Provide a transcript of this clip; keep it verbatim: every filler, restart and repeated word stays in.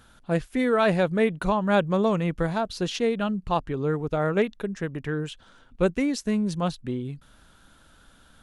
I fear I have made Comrade Maloney perhaps a shade unpopular with our late contributors, but these things must be.